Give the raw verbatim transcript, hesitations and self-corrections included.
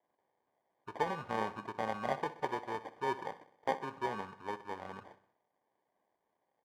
Returning home, he began a massive public works project, partly draining local alignment.